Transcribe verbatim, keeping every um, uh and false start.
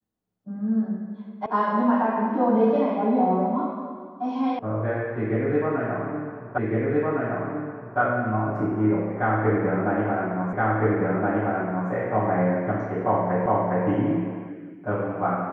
Ừ. À, nhưng mà tao cũng chưa đi cái này bao giờ luôn á. Ê, hay là Ok, thì cái Music Box này nó thì cái Music Box này nó ta- nó chỉ ghi độ cao cái bình thường hơn này, nhưng mà nó cao cái bình thường hơn này nhưng mà nó sẽ cho mày trong cái phòng cái phòng cái tí tầm khoảng